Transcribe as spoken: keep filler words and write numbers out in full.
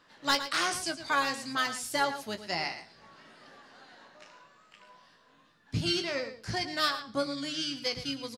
Like, I surprised myself with that. Peter could not believe that he was